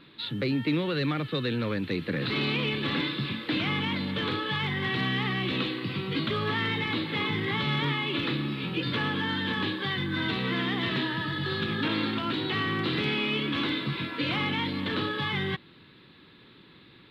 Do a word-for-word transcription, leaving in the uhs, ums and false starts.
veintinueve de marzo del noventa y tres.